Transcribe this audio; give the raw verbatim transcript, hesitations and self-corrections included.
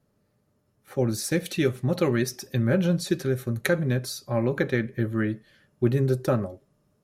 For the safety of motorists, emergency telephone cabinets are located every within the tunnel.